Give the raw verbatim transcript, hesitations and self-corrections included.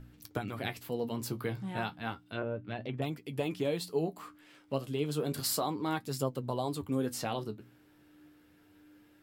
Ik ben nog echt volop aan het zoeken. Ja. Ja, ja. Uh, ik, denk, ik denk juist ook, wat het leven zo interessant maakt, is dat de balans ook nooit hetzelfde